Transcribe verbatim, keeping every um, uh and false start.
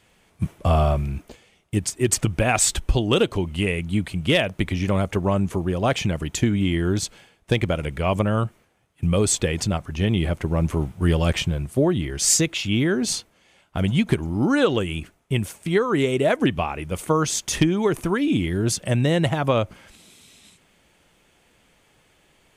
Um, it's it's the best political gig you can get because you don't have to run for re-election every two years. Think about it, a governor in most states, not Virginia, you have to run for re-election in four years. Six years? I mean, you could really infuriate everybody the first two or three years and then have a